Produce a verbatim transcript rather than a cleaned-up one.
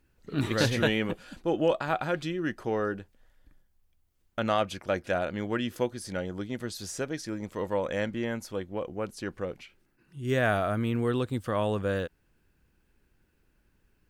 extreme. But what, how, how do you record an object like that? I mean, what are you focusing on? You're looking for specifics? You're looking for overall ambience? Like, what what's your approach? Yeah, I mean, we're looking for all of it.